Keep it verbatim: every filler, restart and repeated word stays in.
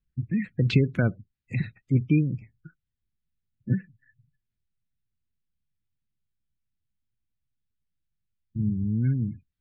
เป็นทริปแบบ eating อืม